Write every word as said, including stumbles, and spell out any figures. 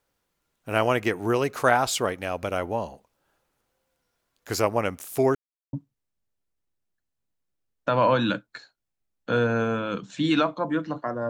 And I want to get really crass right now, but I won't. Because I want to force. طب اقول لك، آه في لقب يطلق على